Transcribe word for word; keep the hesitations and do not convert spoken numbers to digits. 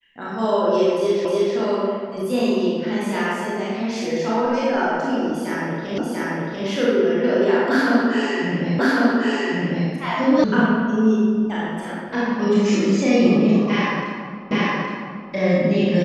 然后也接受接受你的建议，看一下现在开始稍微地注意一下每天一下每天摄入的热量。对。对。嗯。啊，你你讲你讲。啊，我就说现在有那种 App，App，呃，那个